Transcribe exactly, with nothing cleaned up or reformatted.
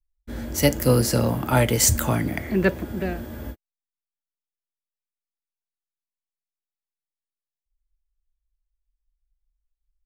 Setgozo Artist Corner. And the the